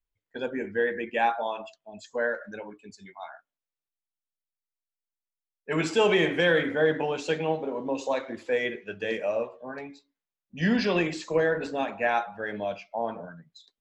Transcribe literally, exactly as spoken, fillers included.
because that'd be a very big gap on, on square, and then it would continue higher. It would still be a very, very bullish signal, but it would most likely fade the day of earnings. Usually, square does not gap very much on earnings.